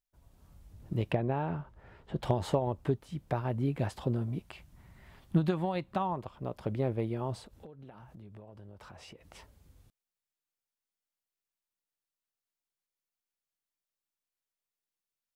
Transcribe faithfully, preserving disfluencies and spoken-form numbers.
des canards se transforme en petit paradis gastronomique. Nous devons étendre notre bienveillance au-delà du bord de notre assiette.